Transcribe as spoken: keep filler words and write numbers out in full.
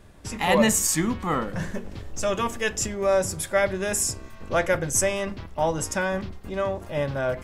And the super. So don't forget to uh, subscribe to this, like I've been saying all this time, you know, and uh,